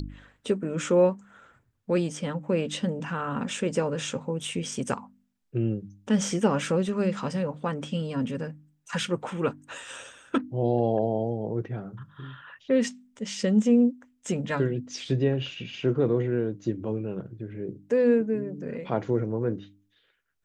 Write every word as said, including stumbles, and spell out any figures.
就比如说，我以前会趁他睡觉的时候去洗澡，嗯，但洗澡的时候就会好像有幻听一样，觉得他是不是哭了，哦，我天啊，就是神经紧张。就是时间时时刻都是紧绷着的，就是对对对对对，怕出什么问题。